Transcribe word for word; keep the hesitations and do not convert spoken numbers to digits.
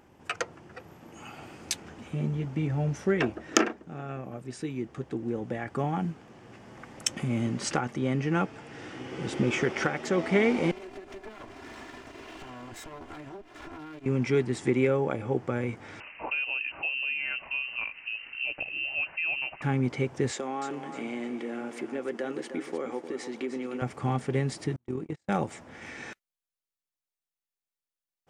and you'd be home free. Uh, obviously you'd put the wheel back on and start the engine up. Just make sure track's okay, and you're good to go. Uh, so I hope uh, you enjoyed this video. I hope I time you take this on, and uh, if you've never done this before, I hope this has given you enough confidence to do it yourself.